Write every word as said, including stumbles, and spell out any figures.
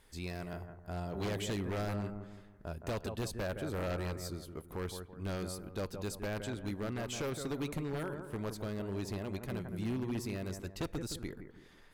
Louisiana. Uh, we actually run uh, Delta Dispatches. Our audience, is, of course, knows Delta Dispatches. We run that show so that we can learn from what's going on in Louisiana. We kind of view Louisiana as the tip of the spear.